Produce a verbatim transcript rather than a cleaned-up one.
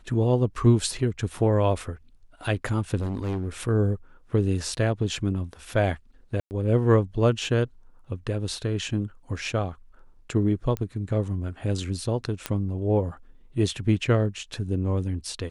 To all the proofs heretofore offered, I confidently refer for the establishment of the fact that whatever of bloodshed, of devastation, or shock to Republican government has resulted from the war is to be charged to the Northern states.